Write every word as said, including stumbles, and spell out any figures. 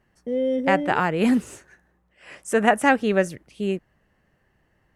mm-hmm. at the audience. So that's how he was. He